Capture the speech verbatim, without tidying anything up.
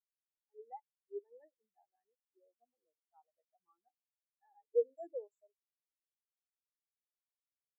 നല്ല ഗുണങ്ങൾ ഉണ്ടാകാനും യോഗമുള്ള ഒരു കാലഘട്ടമാണ്. എന്ത് ദോഷം